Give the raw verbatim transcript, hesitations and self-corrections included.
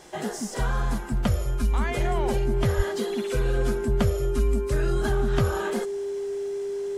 I know.